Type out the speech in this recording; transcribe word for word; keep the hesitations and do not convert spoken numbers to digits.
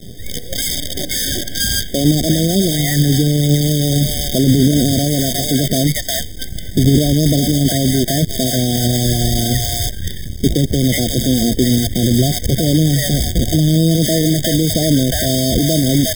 So mga kabayan, eh, medyo palubog ng araw, wala pa sigasan. Siguro ano, balik naman tayo bukas para i-check na tapos yung ating solid block. Kasi ano, kailangan na rin tayo masabi sa ano, sa iba na